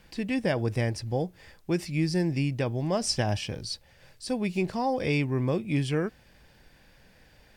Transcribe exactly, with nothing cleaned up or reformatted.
to do that with Ansible with using the double mustaches. So we can call a remote user